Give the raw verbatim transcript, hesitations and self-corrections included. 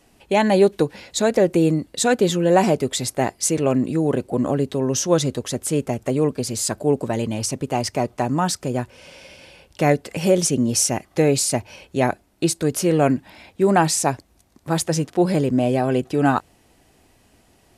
Jännä juttu. Soiteltiin, soitin sulle lähetyksestä silloin juuri, kun oli tullut suositukset siitä, että julkisissa kulkuvälineissä pitäisi käyttää maskeja. Käyt Helsingissä töissä ja istuit silloin junassa, vastasit puhelimeen ja olit juna